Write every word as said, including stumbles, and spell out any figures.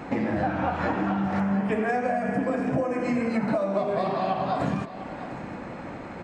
You can never have too much Portuguese in you, Coco.